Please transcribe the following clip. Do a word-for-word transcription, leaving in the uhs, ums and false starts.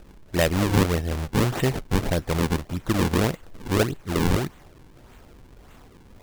La Biblia desde entonces pasa a tener el título de del León